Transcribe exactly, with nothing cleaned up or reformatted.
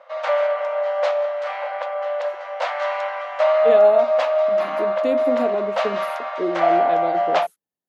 Ja, den Punkt hat man bestimmt irgendwann einmal im Kopf.